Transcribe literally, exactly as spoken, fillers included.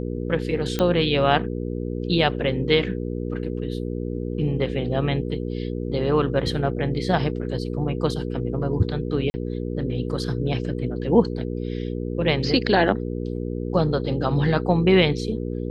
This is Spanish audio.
prefiero sobrellevar y aprender, porque pues indefinidamente debe volverse un aprendizaje, porque así como hay cosas que a mí no me gustan tuyas, también hay cosas mías que a ti no te gustan. Por Sí, ende, claro. cuando tengamos la convivencia,